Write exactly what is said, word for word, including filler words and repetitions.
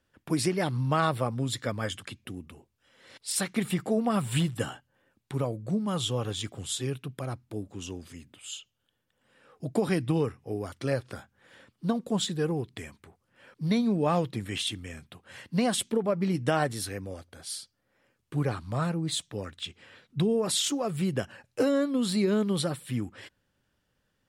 pois ele amava a música mais do que tudo. Sacrificou uma vida por algumas horas de concerto para poucos ouvidos. O corredor, ou atleta, não considerou o tempo, nem o alto investimento, nem as probabilidades remotas. Por amar o esporte, doou a sua vida anos e anos a fio